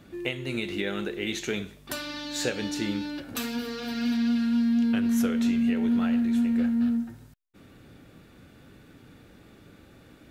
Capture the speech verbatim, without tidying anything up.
ending it here on the A string, seventeen and thirteen here with my index finger.